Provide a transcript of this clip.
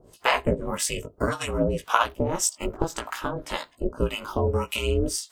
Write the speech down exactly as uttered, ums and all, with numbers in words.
Backer can receive early release podcasts and custom content, including homebrew games,